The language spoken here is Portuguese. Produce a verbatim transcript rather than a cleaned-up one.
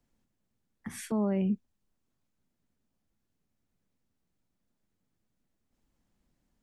Foi.